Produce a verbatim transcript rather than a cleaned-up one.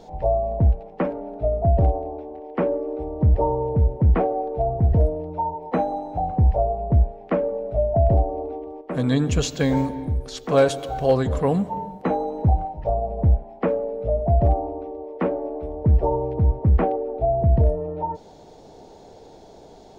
An interesting splashed polychrome.